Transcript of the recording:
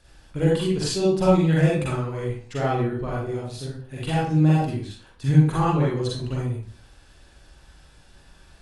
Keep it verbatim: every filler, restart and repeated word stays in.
Better keep a still tongue in your head, Conway, dryly replied the officer, and Captain Matthews, to whom Conway was complaining.